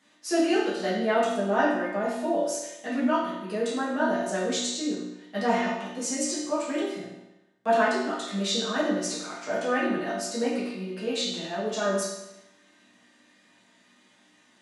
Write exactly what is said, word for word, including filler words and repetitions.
Sir Gilbert led me out of the library by force, and would not let me go to my mother as I wished to do, and I have at this instant got rid of him. But I did not commission either Mister Cartwright or anyone else to make a communication to her which I was